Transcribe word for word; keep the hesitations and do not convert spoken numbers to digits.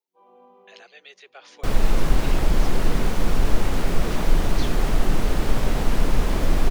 Elle a même été parfois...